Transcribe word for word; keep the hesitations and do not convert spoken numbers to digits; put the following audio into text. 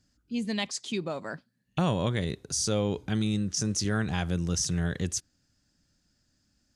He's the next cube over. Oh, okay. So, I mean, since you're an avid listener, it's